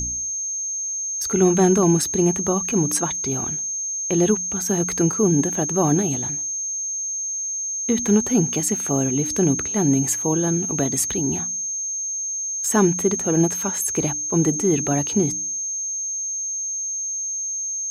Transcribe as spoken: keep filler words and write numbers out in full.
Skulle hon vända om och springa tillbaka mot Svartejörn eller ropa så högt hon kunde för att varna Elin? Utan att tänka sig för lyfte hon upp klänningsfållen och började springa. Samtidigt höll hon ett fast grepp om det dyrbara knyt